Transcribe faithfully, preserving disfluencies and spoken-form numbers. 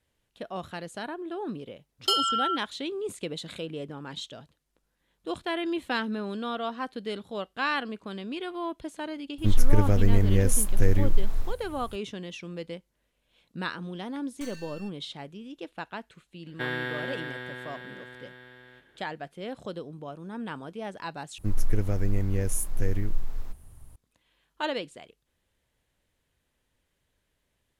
که آخر سرم لو میره، چون اصولا نقشه ای نیست که بشه خیلی ادامش داد. دختره میفهمه و ناراحت و دلخور قهر میکنه میره و پسر دیگه هیچ راهی نداره که خود خود واقعیشو نشون بده. معمولا هم زیر بارون شدیدی که فقط تو فیلم ها میباره این اتفاق میفته، که البته خود اون بارون هم نمادی از عوض شد. حالا بگذاریم.